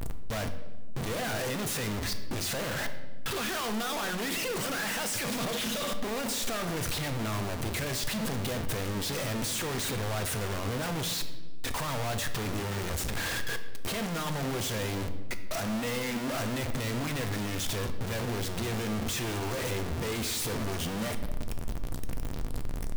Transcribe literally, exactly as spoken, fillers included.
But, yeah, anything is fair. Well, now I really want to ask about that. Well, let's start with Camp Noma, because people get things, and stories get a life of their own. And that was chronologically the earliest. Camp Noma was a, a name, a nickname, we never used it, that was given to a base that was next